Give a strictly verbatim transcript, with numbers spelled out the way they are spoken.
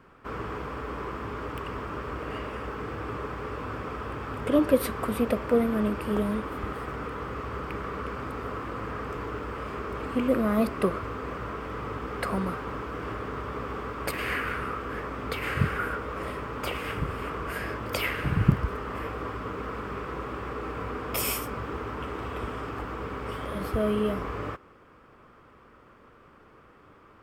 Creo que esas cositas pueden aniquilar. Aniquilen a esto. Toma. Lo sabía.